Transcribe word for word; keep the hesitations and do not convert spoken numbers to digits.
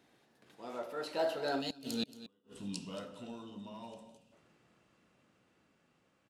One of our first cuts we're going to make is from the back corner of the mouth